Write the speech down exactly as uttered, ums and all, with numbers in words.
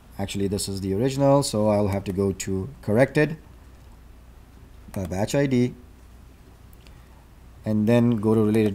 Actually, this is the original, so I'll have to go to corrected by batch I D and then go to related